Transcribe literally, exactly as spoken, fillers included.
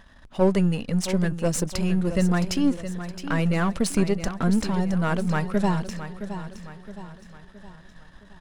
Holding the instrument thus obtained within my teeth, I now proceeded to untie the knot of my cravat.